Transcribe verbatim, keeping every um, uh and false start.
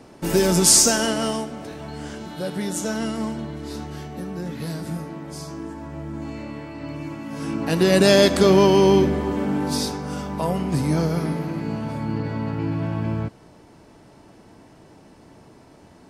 There's a sound that resounds in the heavens, and it echoes on the earth.